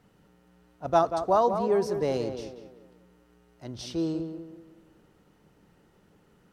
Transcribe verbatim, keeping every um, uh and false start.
about twelve years of age, and she